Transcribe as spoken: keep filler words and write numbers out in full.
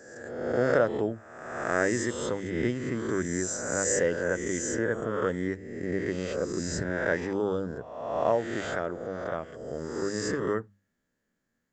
tratou a execução de benfeitorias na sede da terceira Companhia Independente da Polícia Militar de Luanda. Ao fechar o contrato com o fornecedor,